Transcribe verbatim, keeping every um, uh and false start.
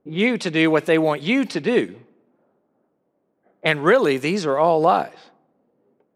you to do what they want you to do. And really, these are all lies.